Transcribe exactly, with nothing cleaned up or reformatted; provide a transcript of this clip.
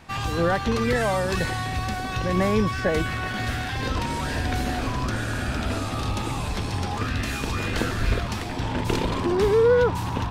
Wrecking Yard, the namesake.